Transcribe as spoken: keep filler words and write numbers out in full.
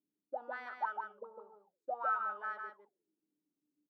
so nayaɓal goo sowama laaɓete.